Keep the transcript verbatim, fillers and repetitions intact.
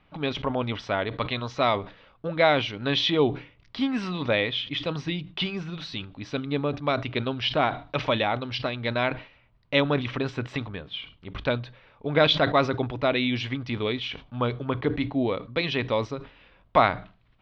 documentos para o meu aniversário. Para quem não sabe, um gajo nasceu quinze do dez e estamos aí quinze do cinco. E se a minha matemática não me está a falhar, não me está a enganar, é uma diferença de cinco meses. E portanto, um gajo está quase a completar aí os vinte e dois, uma, uma capicua bem jeitosa. Pá,